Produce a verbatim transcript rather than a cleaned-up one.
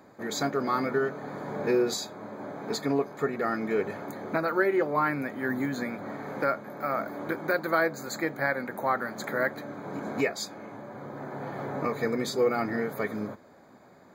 Your center monitor is is going to look pretty darn good. Now that radial line that you're using, the, uh, that divides the skid pad into quadrants, correct? Yes. Okay, let me slow down here if I can